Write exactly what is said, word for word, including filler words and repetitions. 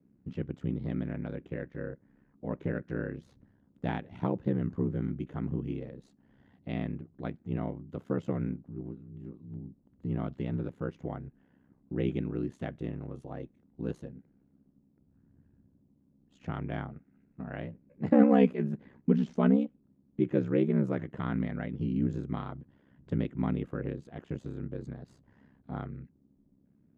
between him and another character or characters that help him improve him and become who he is. And, like, you know, the first one, you know, at the end of the first one, Reagan really stepped in and was like, listen, just calm down, all right? And, like, it's, which is funny because Reagan is like a con man, right? And he uses mob to make money for his exorcism business. Um,